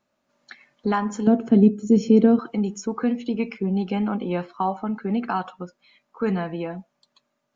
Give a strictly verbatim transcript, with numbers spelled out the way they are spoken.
Lancelot verliebte sich jedoch in die zukünftige Königin und Ehefrau von König Artus, Guinevere.